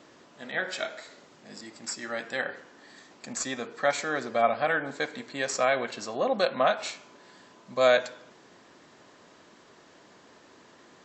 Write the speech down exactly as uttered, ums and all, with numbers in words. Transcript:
an air chuck, as you can see right there. You can see the pressure is about one hundred fifty P S I, which is a little bit much, but